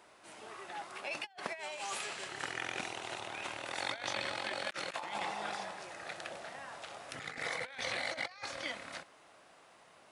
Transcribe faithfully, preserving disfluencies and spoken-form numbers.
There you go, Grace. Sebastian.